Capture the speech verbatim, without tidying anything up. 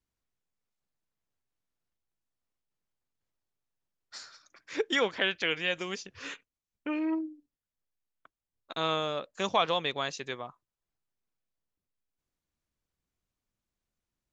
又开始整这些东西。嗯，呃，跟化妆没关系，对吧？